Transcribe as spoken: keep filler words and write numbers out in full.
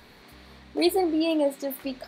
Reason being is just because